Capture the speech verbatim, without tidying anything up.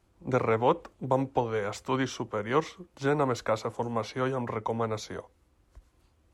De rebot, van poder estudis superiors gent amb escassa formació i amb recomanació.